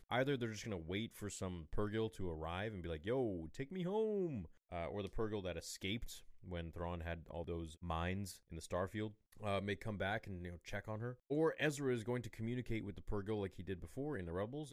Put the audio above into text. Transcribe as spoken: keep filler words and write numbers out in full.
Either they're just going to wait for some Purrgil to arrive and be like, yo, take me home. Uh, or the Purrgil that escaped when Thrawn had all those mines in the Starfield uh, may come back and you know check on her. Or Ezra is going to communicate with the Purrgil like he did before in the Rebels